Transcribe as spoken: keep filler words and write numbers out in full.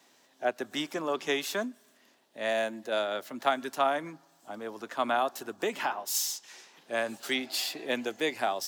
at the Beacon location. And uh, from time to time, I'm able to come out to the big house and preach in the big house.